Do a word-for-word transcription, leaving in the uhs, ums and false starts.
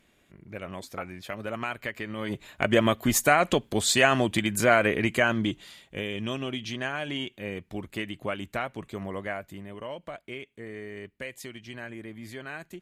della nostra, diciamo, della marca che noi abbiamo acquistato. Possiamo utilizzare ricambi eh, non originali eh, purché di qualità, purché omologati in Europa, e eh, pezzi originali revisionati.